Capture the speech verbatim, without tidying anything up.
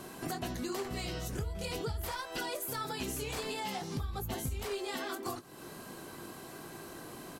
За так любишь, руки, глаза твои самые синие. Мама, спаси меня, горд.